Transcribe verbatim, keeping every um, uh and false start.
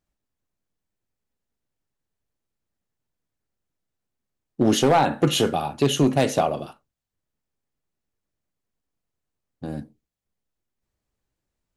五十万不止吧？这数太小了吧？嗯。